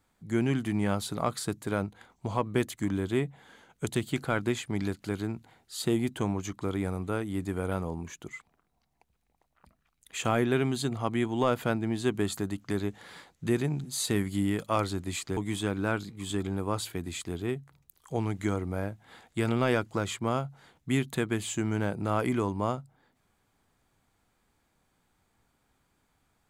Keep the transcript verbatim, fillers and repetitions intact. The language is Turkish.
gönül dünyasını aksettiren muhabbet gülleri, öteki kardeş milletlerin sevgi tomurcukları yanında yediveren olmuştur. Şairlerimizin Habibullah Efendimiz'e besledikleri derin sevgiyi arz edişleri, o güzeller güzelini vasfedişleri, onu görme, yanına yaklaşma, bir tebessümüne nail olma,